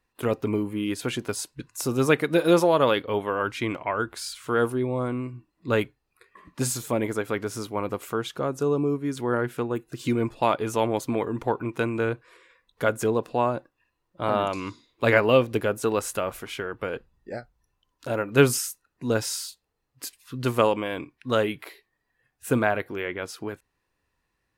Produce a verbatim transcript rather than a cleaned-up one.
throughout the movie, especially the so there's like there's a lot of like overarching arcs for everyone. Like this is funny because I feel like this is one of the first Godzilla movies where I feel like the human plot is almost more important than the Godzilla plot. Um, like I love the Godzilla stuff for sure, but yeah, I don't know. There's less development, like thematically, I guess, with